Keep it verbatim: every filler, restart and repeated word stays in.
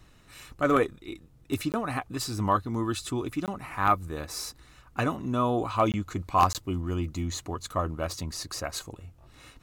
By the way, if you don't have, this is the Market Movers tool. If you don't have this, I don't know how you could possibly really do sports card investing successfully.